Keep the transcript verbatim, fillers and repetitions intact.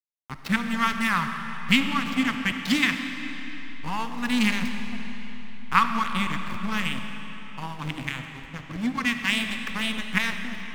I'm telling you right now, he wants you to forget all that he has. I want you to claim all he has. When you wouldn't name and claim it, Pastor,